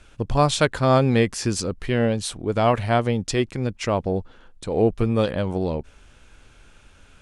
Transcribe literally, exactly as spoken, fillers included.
The Pasha Khan makes his appearance without having taken the trouble to open the envelope.